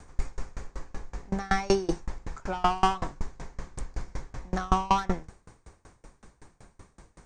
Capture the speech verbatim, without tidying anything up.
ในคลองนอน